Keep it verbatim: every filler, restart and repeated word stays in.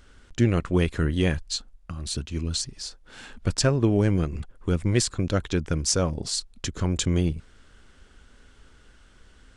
"Do not wake her yet," answered Ulysses, "but tell the women who have misconducted themselves to come to me."